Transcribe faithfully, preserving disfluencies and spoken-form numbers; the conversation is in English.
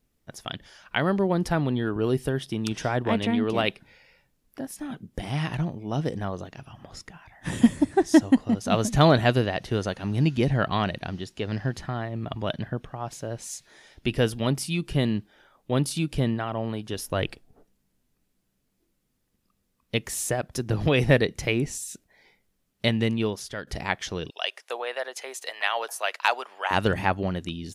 That's fine. I remember one time when you were really thirsty and you tried one and you were it. like, that's not bad. I don't love it. And I was like, I've almost got her. So close. I was telling Heather that too. I was like, I'm going to get her on it. I'm just giving her time. I'm letting her process. Because once you can, once you can not only just like accept the way that it tastes, and then you'll start to actually like the way that it tastes. And now it's like, I would rather have one of these